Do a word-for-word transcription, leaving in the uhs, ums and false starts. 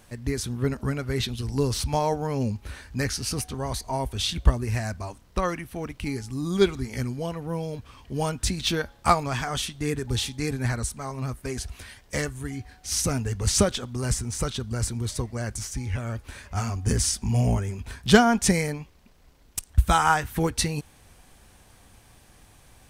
I did some reno renovations with a little small room next to Sister Ross' office. She probably had about thirty, forty kids literally in one room, one teacher. I don't know how she did it, but she did it and had a smile on her face every Sunday. But such a blessing, such a blessing. We're so glad to see her um, this morning. John ten, five, fourteen.